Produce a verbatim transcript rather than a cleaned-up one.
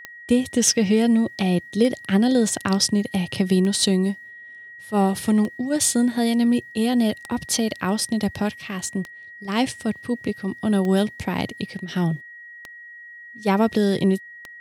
Det, du skal høre nu, er et lidt anderledes afsnit af Kan Venus synge. For for nogle uger siden havde jeg nemlig æren af at optage et afsnit af podcasten live for et publikum under World Pride i København. Jeg var blevet inviteret